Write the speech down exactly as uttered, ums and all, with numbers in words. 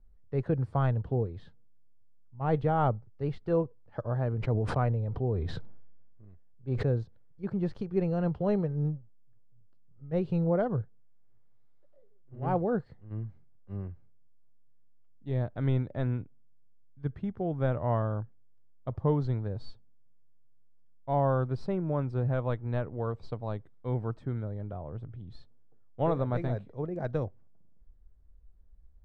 they couldn't find employees. My job, they still are having trouble finding employees hmm. because you can just keep getting unemployment and making whatever. Mm. Why work? Mm. Mm. Yeah, I mean, and the people that are opposing this are the same ones that have like net worths of like over two million dollars a piece. One yeah, of them, I think. Got, oh, they got dough.